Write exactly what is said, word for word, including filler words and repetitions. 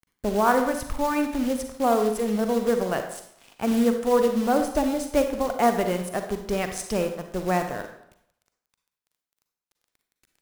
The water was pouring from his clothes in little rivulets, and he afforded most unmistakable evidence of the damp state of the weather.